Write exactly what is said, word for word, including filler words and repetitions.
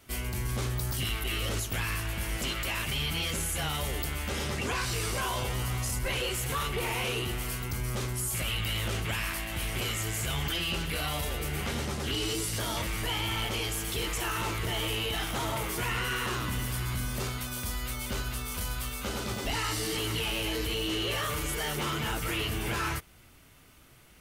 He feels right deep down in his soul. Rock and roll, space monkey. Save him right is his only goal. He's the baddest guitar player around, battling aliens that wanna bring rock